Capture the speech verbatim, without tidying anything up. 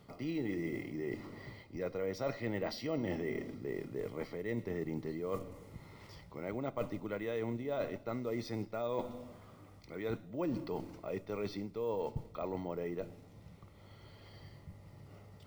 y de, y de, y de atravesar generaciones de, de, de referentes del interior, con algunas particularidades. Un día, estando ahí sentado, había vuelto a este recinto Carlos Moreira,